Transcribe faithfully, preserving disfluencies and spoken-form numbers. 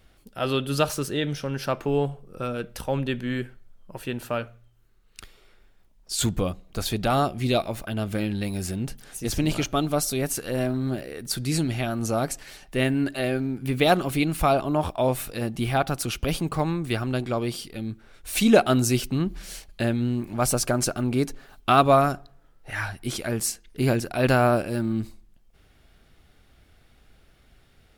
Also du sagst es eben schon, Chapeau, äh, Traumdebüt auf jeden Fall. Super, dass wir da wieder auf einer Wellenlänge sind. Jetzt bin ich gespannt, was du jetzt ähm, zu diesem Herrn sagst, denn ähm, wir werden auf jeden Fall auch noch auf äh, die Hertha zu sprechen kommen. Wir haben dann, glaube ich, ähm, viele Ansichten, ähm, was das Ganze angeht, aber ja, ich als, ich als alter... Ähm,